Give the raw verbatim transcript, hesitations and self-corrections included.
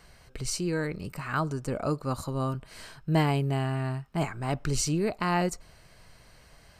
plezier. En ik haalde er ook wel gewoon mijn, uh, nou ja, mijn plezier uit.